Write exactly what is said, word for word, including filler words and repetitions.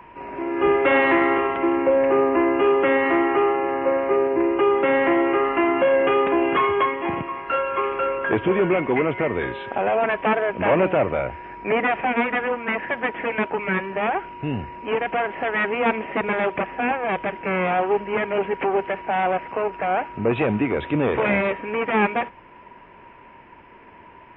Estudio en Blanco, buenas tardes. Hola, bona tarda. Bona tarda. Mira, fa gairebé un mes que et vaig fer una comanda mm. i era per saber, aviam, si me l'heu passada, perquè algun dia no us he pogut estar a l'escolta. Vegem, digues, quina era? Pues mira, em vas